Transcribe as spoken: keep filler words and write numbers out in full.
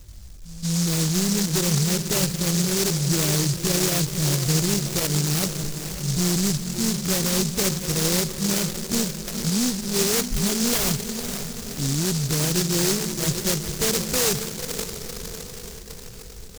नवीन ग्रहाच्या समोर द्यायच्या या सादरीकरणात दुरुस्ती करायच्या प्रयत्नात तू खूप वेळ थांबला. तू दरवेळी असंच करतोस.